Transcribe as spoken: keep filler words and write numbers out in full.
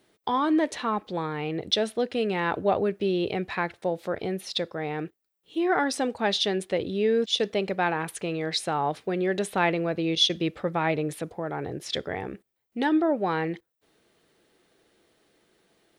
on the top line, just looking at what would be impactful for Instagram, here are some questions that you should think about asking yourself when you're deciding whether you should be providing support on Instagram. Number one,